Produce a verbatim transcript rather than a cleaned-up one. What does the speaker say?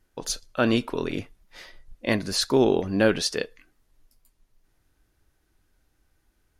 unequally, and the school noticed it.